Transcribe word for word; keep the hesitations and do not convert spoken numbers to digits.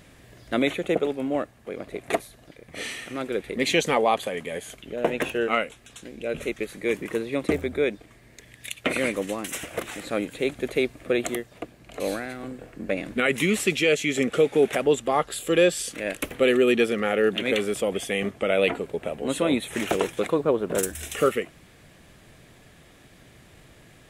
Now make sure to tape it a little bit more. Wait, my tape this. Okay, I'm not good at taping. Make sure it's not lopsided, guys. You gotta make sure. All right. You gotta tape this good, because if you don't tape it good, you're gonna go blind. That's how you take the tape, put it here, go around, bam. Now I do suggest using Cocoa Pebbles box for this. Yeah. But it really doesn't matter because it's all the same. But I like Cocoa Pebbles. Unless so. you want to use Fruity Pebbles, but Cocoa Pebbles are better. Perfect.